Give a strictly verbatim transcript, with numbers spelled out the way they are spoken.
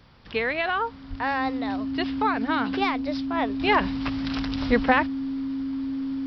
Scary at all? Uh, no. Just fun, huh? Yeah, just fun. Yeah. You're practicing?